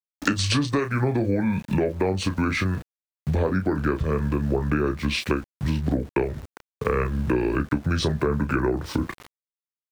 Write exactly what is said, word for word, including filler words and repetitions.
It's just that, you know, the whole lockdown situation bhari pad gaya tha, and then one day I just like just broke down, and uh, it took me some time to get out of it.